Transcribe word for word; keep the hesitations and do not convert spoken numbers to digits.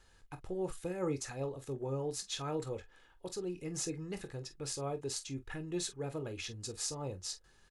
A poor fairy tale of the world's childhood, utterly insignificant beside the stupendous revelations of science.